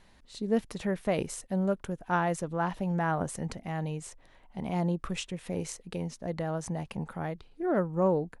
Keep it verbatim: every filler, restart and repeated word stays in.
She lifted her face and looked with eyes of laughing malice into Annie's, and Annie pushed her face against Idella's neck and cried, "You're a rogue!